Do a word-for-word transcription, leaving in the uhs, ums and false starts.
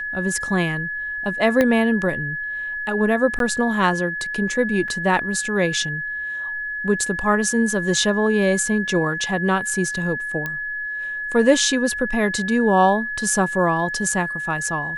of his clan, of every man in Britain, at whatever personal hazard to contribute to that restoration which the partisans of the Chevalier Saint George had not ceased to hope for. For this she was prepared to do all, to suffer all, to sacrifice all.